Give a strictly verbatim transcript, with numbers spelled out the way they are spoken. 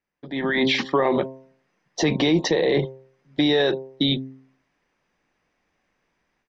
be reached from Tagaytay via the